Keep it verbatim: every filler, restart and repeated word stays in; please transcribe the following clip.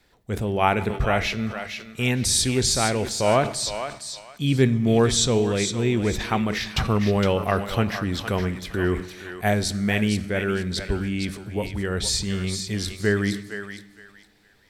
with a lot of depression and suicidal thoughts, even more so lately with how much turmoil our country is going through, as many veterans believe what we are seeing is very